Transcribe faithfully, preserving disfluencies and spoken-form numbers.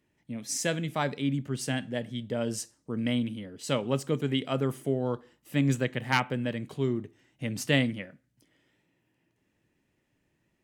you know, seventy-five, eighty percent that he does remain here. So let's go through the other four things that could happen that include him staying here.